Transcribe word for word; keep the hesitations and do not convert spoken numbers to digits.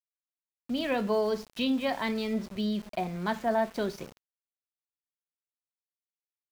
Mira Bose ginger onions beef and masala thosai.